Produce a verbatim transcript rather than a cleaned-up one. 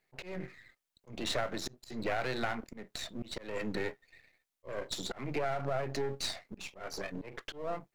Okay. Und ich habe siebzehn Jahre lang mit Michael Ende äh, zusammengearbeitet. Ich war sein Lektor.